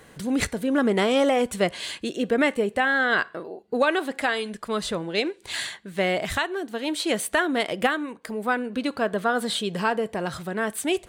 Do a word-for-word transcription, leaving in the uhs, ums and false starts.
כתבו מכתבים למנהלת, והיא באמת, היא הייתה one of a kind, כמו שאומרים, ואחד מהדברים שהיא עשתה, גם כמובן בדיוק הדבר הזה שהדהדת על הכוונה עצמית,